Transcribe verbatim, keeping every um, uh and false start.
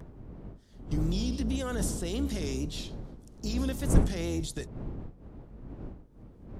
You need to be on the same page, even if it's a page that